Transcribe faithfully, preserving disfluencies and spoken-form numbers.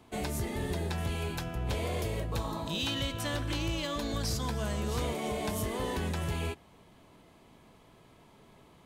Jésus-Christ est bon. Il établit en moi son royaume.